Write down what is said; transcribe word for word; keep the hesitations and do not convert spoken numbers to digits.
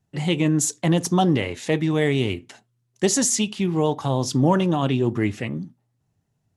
Higgins, and it's Monday, February eighth. This is C Q Roll Call's morning audio briefing.